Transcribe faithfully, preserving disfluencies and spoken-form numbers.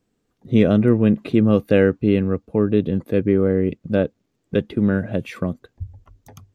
He underwent chemotherapy and reported in February that the tumor had shrunk.